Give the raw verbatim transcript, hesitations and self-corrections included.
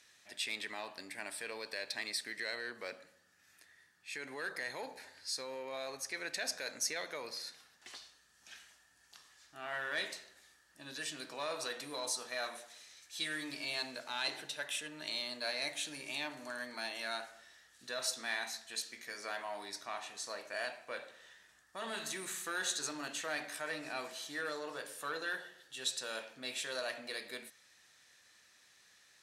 to change them out and trying to fiddle with that tiny screwdriver, but should work, I hope. So uh, let's give it a test cut and see how it goes. Alright, in addition to the gloves, I do also have hearing and eye protection, and I actually am wearing my uh, dust mask just because I'm always cautious like that. But what I'm going to do first is I'm going to try cutting out here a little bit further just to make sure that I can get a good